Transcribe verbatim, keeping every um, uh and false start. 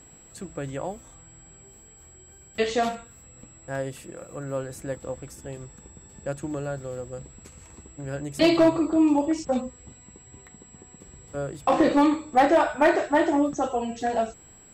Zug bei dir auch? Ich ja. Ja, ich. Und lol, es laggt auch extrem. Ja, tut mir leid, Leute, aber. Wir halt nichts. Hey, guck, guck, guck, wo bist du? Äh, ich okay, komm, weiter, weiter, weiter Holz abbauen, schnell auf.